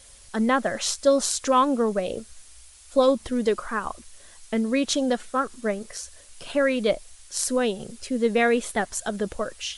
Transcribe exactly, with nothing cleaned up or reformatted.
Another, still stronger wave flowed through the crowd, and reaching the front ranks, carried it, swaying, to the very steps of the porch.